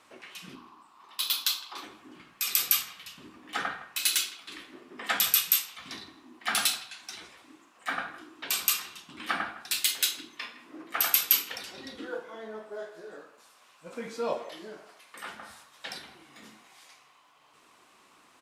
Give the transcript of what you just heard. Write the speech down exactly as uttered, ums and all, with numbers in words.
I think so. Yeah.